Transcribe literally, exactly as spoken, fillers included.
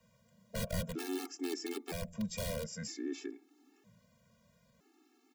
Uh, the next day, Singapore Food Channel Association.